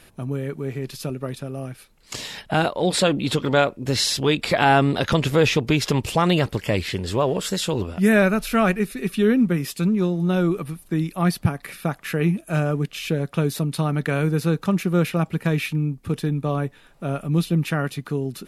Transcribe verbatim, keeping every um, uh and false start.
and we're we're here to celebrate her life. Uh, also, you're talking about this week um, a controversial Beeston planning application as well. What's this all about? Yeah, that's right. If if you're in Beeston, you'll know of the ice pack factory, uh, which uh, closed some time ago. There's a controversial application put in by uh, a Muslim charity called